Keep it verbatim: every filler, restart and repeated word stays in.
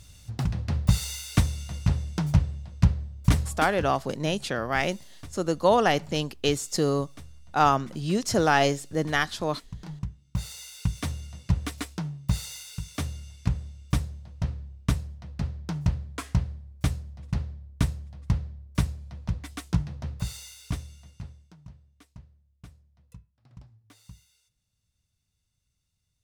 Started off with nature, right? So the goal, I think, is to um, utilize the natural.